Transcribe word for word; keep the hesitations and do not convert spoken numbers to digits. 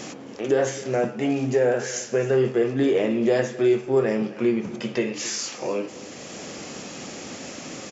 Just nothing, just spend time with family and just play phone and play with kittens. All.